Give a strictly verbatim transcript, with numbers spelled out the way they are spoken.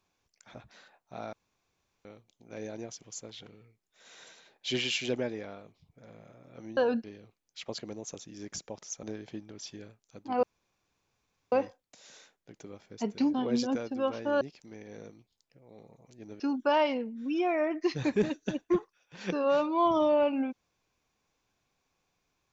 Ah, euh, l'année dernière, c'est pour ça je, je, je suis jamais allé à, à- à Munich, Euh, mais euh, je pense que maintenant ça, ils exportent. Ça en avait fait une aussi à, à ah ouais, Dubaï, à l'Oktoberfest. Euh, Dubaï, Ouais, une j'étais à Dubaï et Oktoberfest, Munich, mais euh, on- il y en avait. Dubaï, weird. C'est vraiment euh, le